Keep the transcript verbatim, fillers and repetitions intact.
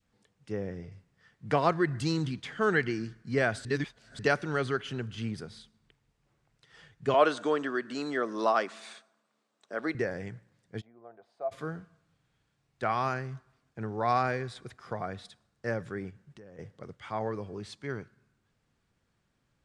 day. God redeemed eternity, yes, death and resurrection of Jesus. God is going to redeem your life every day as you learn to suffer, die, and rise with Christ every day by the power of the Holy Spirit.